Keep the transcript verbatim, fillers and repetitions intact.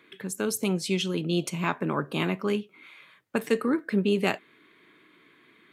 because those things usually need to happen organically. But the group can be that